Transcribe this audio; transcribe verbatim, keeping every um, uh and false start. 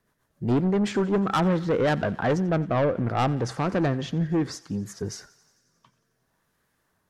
Neben dem Studium arbeitete er beim Eisenbahnbau im Rahmen des Vaterländischen Hilfsdienstes.